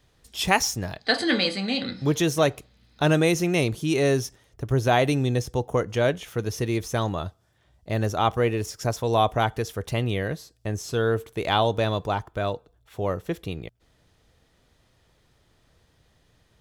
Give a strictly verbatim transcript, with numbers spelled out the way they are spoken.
Chestnut. That's an amazing name. Which is like an amazing name. He is the presiding municipal court judge for the city of Selma and has operated a successful law practice for ten years and served the Alabama Black Belt for fifteen years.